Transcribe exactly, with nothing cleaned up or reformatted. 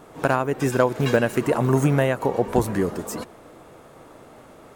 právě ty zdravotní benefity a mluvíme jako o postbioticích.